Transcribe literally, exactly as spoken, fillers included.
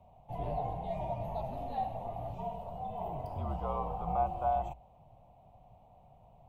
Here we go, the mad dash.